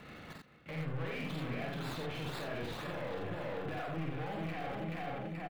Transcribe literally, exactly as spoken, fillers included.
enraging as a social status quo that we won't have, we have, we have